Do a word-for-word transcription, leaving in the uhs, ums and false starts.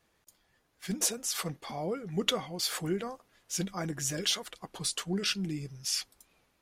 Vinzenz von Paul, Mutterhaus Fulda, sind eine Gesellschaft apostolischen Lebens.